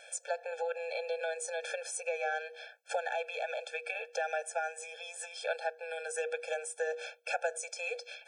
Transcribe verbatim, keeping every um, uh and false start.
Festplatten wurden in den neunzehnhundertfünfziger Jahren von I B M entwickelt. Damals waren sie riesig und hatten nur eine sehr begrenzte Kapazität.